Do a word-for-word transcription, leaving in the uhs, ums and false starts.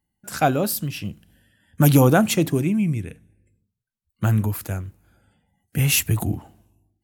خلاص میشیم. مگه آدم چطوری میمیره؟ من گفتم بهش بگو